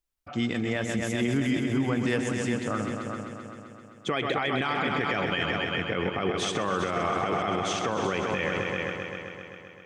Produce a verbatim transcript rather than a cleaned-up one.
in the S E C. Who, do you, who wins the S E C tournament? So I, I'm not going to pick Alabama. I, I will start. Uh, I, I will start right there.